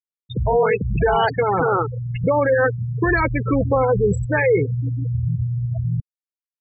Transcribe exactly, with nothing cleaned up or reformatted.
Points dot com. Go there, print out your coupons, and save.